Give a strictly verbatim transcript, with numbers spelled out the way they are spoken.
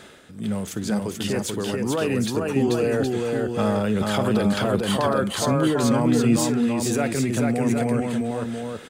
You know, for example, you know, for kits example, where it went right into the pool air, uh, you know, covered the entire park, some weird anomalies. Is that going to become more and more and more?